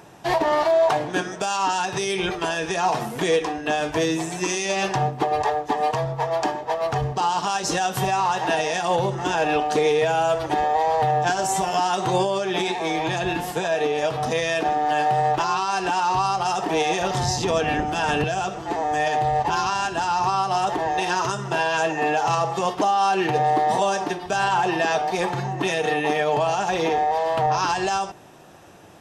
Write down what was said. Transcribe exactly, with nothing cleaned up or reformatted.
من بعد المدح في النبي الزين طه شفعنا يوم القيامة اصغى قولي الى الفريقين على عرب يخشوا الملم على عرب نعم الابطال خد بالك من الرواية على